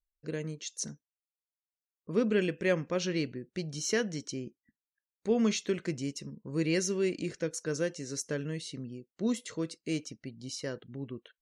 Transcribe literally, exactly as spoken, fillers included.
ограничиться. Выбрали прямо по жребию пятьдесят детей. Помощь только детям, вырезывая их, так сказать, из остальной семьи. Пусть хоть эти пятьдесят будут